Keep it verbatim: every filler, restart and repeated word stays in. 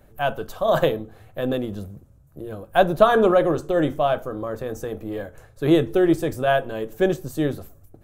at the time, and then he just, you know, at the time the record was thirty-five for Martin Saint Pierre. So he had thirty-six that night, finished the series with